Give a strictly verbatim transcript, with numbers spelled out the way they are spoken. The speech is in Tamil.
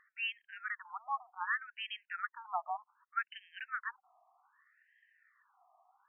அவரது முன்னோடி ஜலாலுதீனின் தமக்கல் மகன் மற்றும் மருமகன்